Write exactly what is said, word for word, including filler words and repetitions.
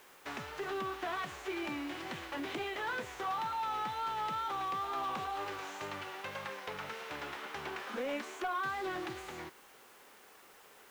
Make silence